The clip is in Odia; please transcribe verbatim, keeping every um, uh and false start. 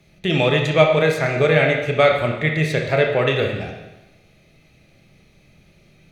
ଟି ମରିଯିବା ପରେ ସାଙ୍ଗରେ ଆଣିଥିବା ଘଣ୍ଟିଟି ସେଠାରେ ପଡ଼ି ରହିଲା।